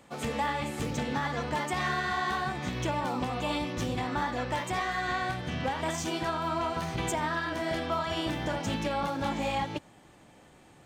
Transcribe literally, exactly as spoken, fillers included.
大好きまどかちゃん、今日も元気なまどかちゃん、私のチャームポイント、帰郷のヘアピン